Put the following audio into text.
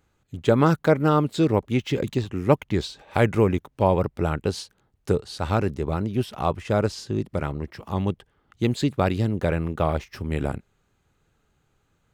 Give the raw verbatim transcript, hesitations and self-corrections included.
جمع کرنہٕ آمژٕ رۄپیہِ چھِ أکِس لۄکٹِس ہائیڈرولک پاور پلانٹَس تہِ سہارٕ دِوان یُس آبشارس سۭتۍ بناونہٕ چھُ آمُت ییٚمہِ سۭتۍ واریاہَن گھرَن گاش چھُ مِلان۔